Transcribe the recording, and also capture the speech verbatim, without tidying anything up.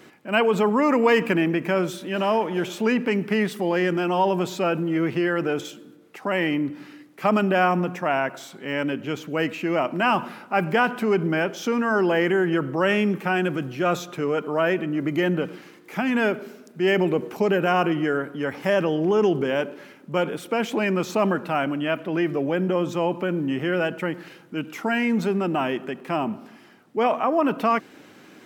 And it was a rude awakening because, you know, you're sleeping peacefully and then all of a sudden you hear this train coming down the tracks and it just wakes you up. Now, I've got to admit, sooner or later, your brain kind of adjusts to it, right? And you begin to kind of be able to put it out of your, your head a little bit. But especially in the summertime when you have to leave the windows open and you hear that train, the trains in the night that come. Well, I want to talk